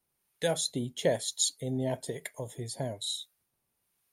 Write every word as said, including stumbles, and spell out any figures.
Dusty chests in the attic of his house.